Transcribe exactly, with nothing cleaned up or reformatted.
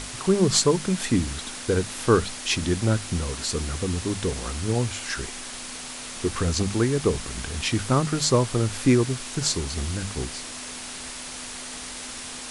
The queen was so confused that at first she did not notice another little door in the orange tree. But presently it opened, and she found herself in a field of thistles and nettles.